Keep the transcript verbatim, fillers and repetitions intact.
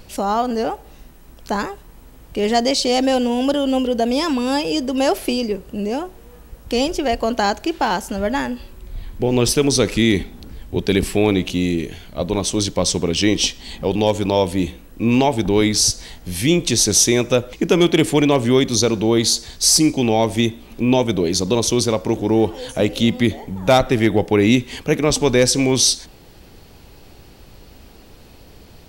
Só, entendeu? Tá? Que eu já deixei meu número, o número da minha mãe e do meu filho, entendeu? Quem tiver contato que passe, não é verdade? Bom, nós temos aqui o telefone que a dona Suzy passou para a gente, é o nove nove nove dois, vinte, sessenta e também o telefone nove oito zero dois, cinco nove nove dois. A dona Suzy, ela procurou a equipe da T V Guaporé para que nós pudéssemos